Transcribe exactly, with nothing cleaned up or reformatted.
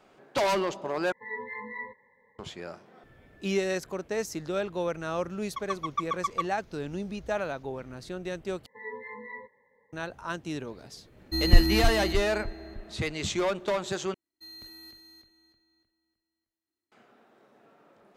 todos los problemas de la sociedad. Y de descortés tildó el gobernador Luis Pérez Gutiérrez el acto de no invitar a la gobernación de Antioquia nacional antidrogas. En el día de ayer se inició entonces un